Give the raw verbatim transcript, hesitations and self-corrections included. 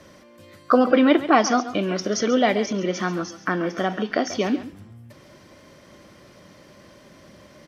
Como primer paso, en nuestros celulares ingresamos a nuestra aplicación